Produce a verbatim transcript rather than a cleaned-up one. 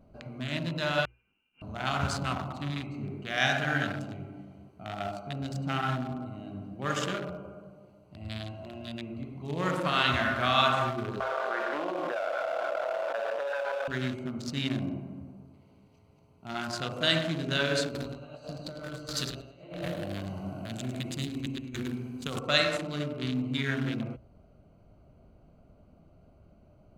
commanded us, allowed us an opportunity to gather and to uh, spend this time in worship and, and in glorifying our God who has redeemed us, free from sin. Uh, so thank you to those who have service today, and as you continue to do so faithfully, being here and being